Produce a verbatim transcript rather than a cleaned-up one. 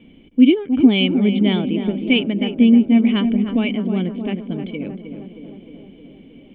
We do not claim originality for the statement that things never happen quite as one expects them to.